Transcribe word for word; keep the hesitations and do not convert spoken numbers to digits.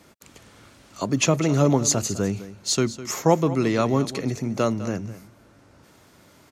I'll be travelling home on Saturday, so probably I won't get anything done then.